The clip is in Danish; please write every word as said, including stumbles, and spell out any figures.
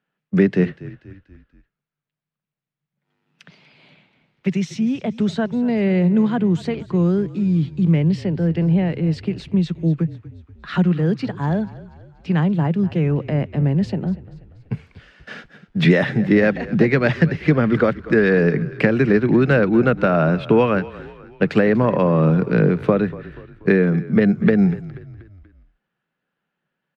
ved det. Vil det sige, at du sådan, øh, nu har du selv gået i, i mandecentret i den her øh, skilsmissegruppe. Har du lavet dit eget, din egen lightudgave af, af mandecentret? Ja, det, er, det, kan man, det kan man vel godt øh, kalde det lidt, uden at, uden at der er store re- reklamer og, øh, for det. Øh, men, men